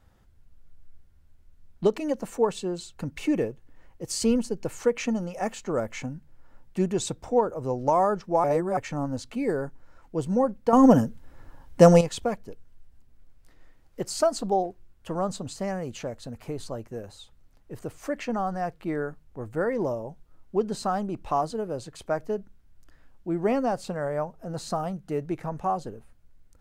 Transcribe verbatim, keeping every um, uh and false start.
Looking at the forces computed, it seems that the friction in the x direction, due to support of the large y reaction on this gear, was more dominant than we expected. It's sensible to run some sanity checks in a case like this. If the friction on that gear were very low, would the sign be positive as expected? We ran that scenario and the sign did become positive.